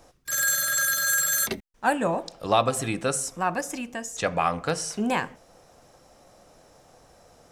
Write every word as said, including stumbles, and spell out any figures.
Alio. Labas rytas. Labas rytas. Čia bankas? Ne.